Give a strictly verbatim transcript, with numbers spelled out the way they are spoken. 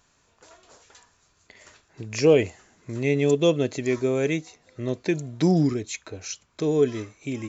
джой мне неудобно тебе говорить но ты дурочка что ли или